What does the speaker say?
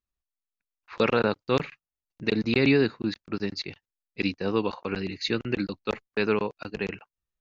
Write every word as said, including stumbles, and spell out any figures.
Fue redactor del "Diario de Jurisprudencia", editado bajo la dirección del doctor Pedro Agrelo.